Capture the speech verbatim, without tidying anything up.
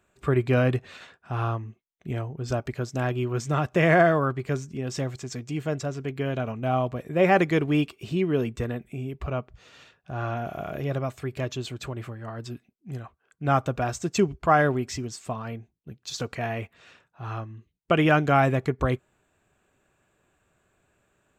pretty good. Um, you know, was that because Nagy was not there or because, you know, San Francisco defense hasn't been good? I don't know, but they had a good week. He really didn't. He put up, uh, he had about three catches for twenty-four yards, you know, not the best. The two prior weeks, he was fine, like just okay. Um, but a young guy that could break